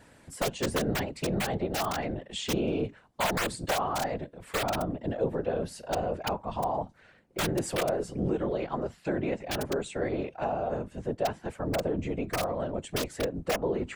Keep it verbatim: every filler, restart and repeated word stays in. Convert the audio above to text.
such as in nineteen ninety-nine, she almost died from an overdose of alcohol. And this was literally on the thirtieth anniversary of the death of her mother, Judy Garland, which makes it doubly